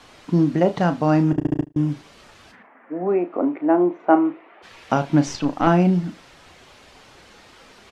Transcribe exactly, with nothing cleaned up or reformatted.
Blätterbäumen. Ruhig und langsam atmest du ein